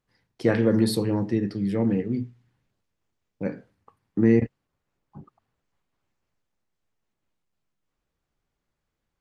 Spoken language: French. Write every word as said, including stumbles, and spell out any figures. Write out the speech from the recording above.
qui arrivent à mieux s'orienter, des trucs du genre, mais oui, ouais. Mais